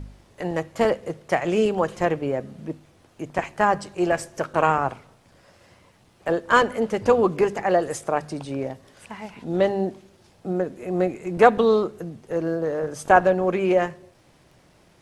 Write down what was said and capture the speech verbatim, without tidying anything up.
أن التعليم والتربية تحتاج إلى استقرار. الآن أنت توك قلت على الاستراتيجية. صحيح. من, من قبل الأستاذة نورية